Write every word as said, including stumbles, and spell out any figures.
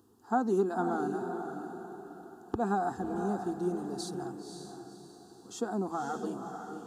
هذه الأمانة لها أهمية في دين الإسلام وشأنها عظيم.